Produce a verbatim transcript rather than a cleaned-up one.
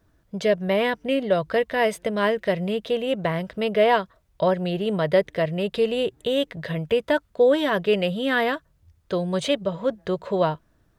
जब मैं अपने लॉकर का इस्तेमाल करने के लिए बैंक में गया और मेरी मदद करने के लिए एक घंटे तक कोई आगे नहीं आया तो मुझे बहुत दुख हुआ।